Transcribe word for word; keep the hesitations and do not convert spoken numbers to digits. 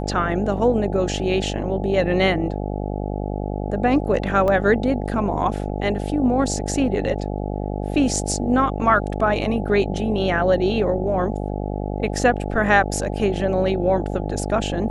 time, the whole negotiation will be at an end. The banquet, however, did come off, and a few more succeeded it. Feasts not marked by any great geniality or warmth, except perhaps occasionally warmth of discussion.